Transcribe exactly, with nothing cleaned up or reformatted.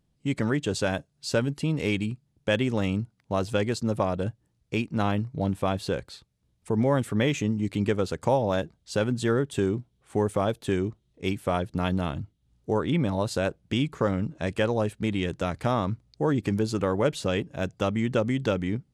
You can reach us at seventeen eighty Betty Lane, Las Vegas, Nevada, eight nine one five six. For more information, you can give us a call at seven zero two, four five two, eight five nine nine or email us at b crone at get a life media dot com, or you can visit our website at w w w